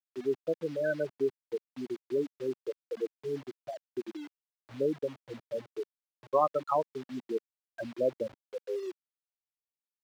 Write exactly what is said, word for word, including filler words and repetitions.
It was such a man as this that made a great nation and returned to captivity, and made them contented, brought them out from Egypt, and led them to the Holy.